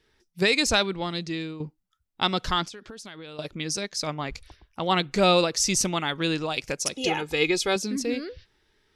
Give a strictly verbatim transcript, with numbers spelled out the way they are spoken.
Vegas, I would want to do. I'm a concert person. I really like music, so I'm like, I want to go like see someone I really like that's like yeah. doing a Vegas residency. Mm-hmm.